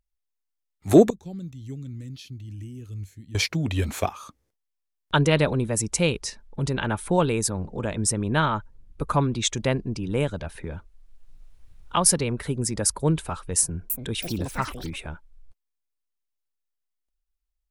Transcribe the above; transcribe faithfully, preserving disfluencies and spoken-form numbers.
Wo bekommen die jungen Menschen die Lehren für ihr Studienfach? An der der Universität und in einer Vorlesung oder im Seminar bekommen die Studenten die Lehre dafür. Außerdem kriegen sie das Grundfachwissen durch viele Fachbücher.